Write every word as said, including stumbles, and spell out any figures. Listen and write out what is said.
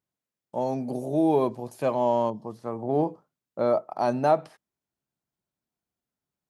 En gros, heu, pour te faire en pour te faire gros, heu, à Naples